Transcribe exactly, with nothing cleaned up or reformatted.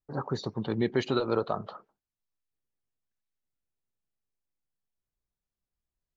Da questo punto mi è piaciuto davvero tanto.